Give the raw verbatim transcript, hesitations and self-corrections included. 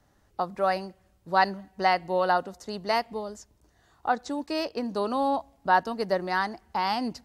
of drawing one black ball out of three black balls. और चूँकि इन दोनों बातों के दरमियान and